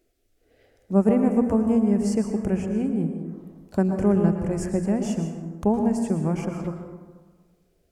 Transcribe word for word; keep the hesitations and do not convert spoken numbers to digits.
Во время выполнения всех упражнений контроль над происходящим полностью в ваших руках.